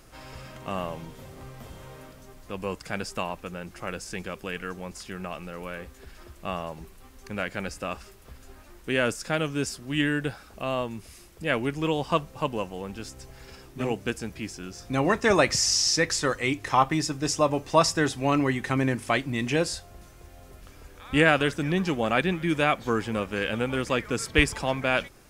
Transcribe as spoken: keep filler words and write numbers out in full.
Um, they'll both kind of stop and then try to sync up later once you're not in their way, um, and that kind of stuff. But yeah, it's kind of this weird, um, yeah, weird little hub hub level and just little now, bits and pieces. Now, weren't there like six or eight copies of this level? Plus, there's one where you come in and fight ninjas. Yeah, there's the ninja one. I didn't do that version of it. And then there's like the space combat